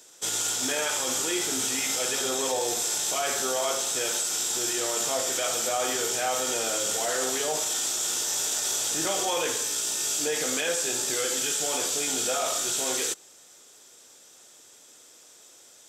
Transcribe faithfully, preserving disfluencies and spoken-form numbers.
Matt, on Police and Jeep, I did a little five garage tips video. I talked about the value of having a wire wheel. You don't want to make a mess into it, you just want to clean it up. You just want to get